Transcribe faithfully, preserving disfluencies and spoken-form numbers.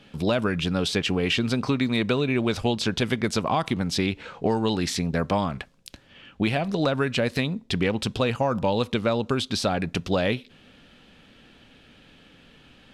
leverage in those situations, including the ability to withhold certificates of occupancy or releasing their bond. We have the leverage, I think, to be able to play hardball if developers decided to play